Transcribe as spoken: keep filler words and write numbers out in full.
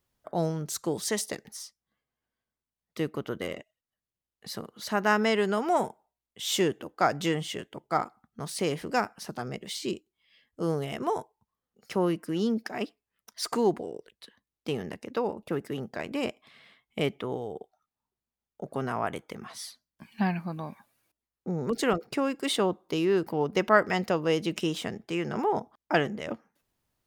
own school systems ということで、そう定めるのも州とか準州とかの政府が定めるし、運営も教育委員会、スクールボードっていうんだけど、教育委員会で、えっと、行われてます。なるほど。うん、もちろん教育省っていう、こう、Department of Education っていうのもあるんだよ。